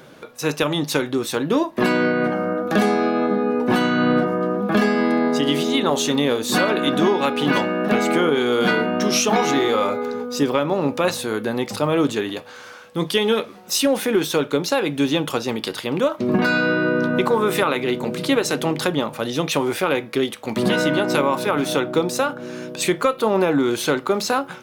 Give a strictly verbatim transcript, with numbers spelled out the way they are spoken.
Ça se termine sol do sol do. C'est difficile d'enchaîner euh, sol et do rapidement parce que euh, tout change et euh, c'est vraiment on passe d'un extrême à l'autre, j'allais dire. Donc il y a une, si on fait le sol comme ça avec deuxième, troisième et quatrième doigt et qu'on veut faire la grille compliquée, bah, ça tombe très bien. Enfin disons que si on veut faire la grille compliquée, c'est bien de savoir faire le sol comme ça parce que quand on a le sol comme ça,